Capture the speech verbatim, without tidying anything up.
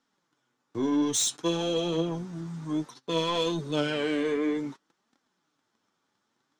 who spoke the language